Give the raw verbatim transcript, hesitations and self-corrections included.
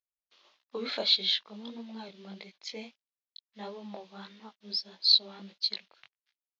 ubifashijwemo n'umwarimu ndetse n'abo mubana uzasobanukirwa